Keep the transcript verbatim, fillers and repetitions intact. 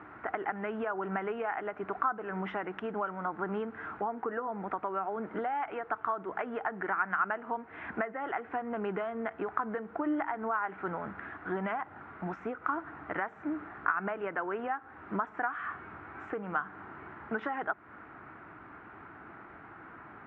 الأمنية والمالية التي تقابل المشاركين والمنظمين وهم كلهم متطوعون لا يتقاضوا أي أجر عن عملهم. ما زال الفن ميدان يقدم كل أنواع الفنون: غناء، موسيقى، رسم، أعمال يدوية، مسرح، سينما. نشاهد